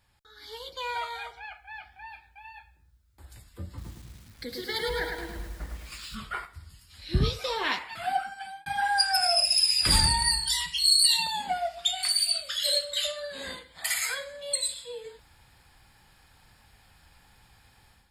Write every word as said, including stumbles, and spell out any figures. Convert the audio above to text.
Hey, Dad. Go to the door. Who is that?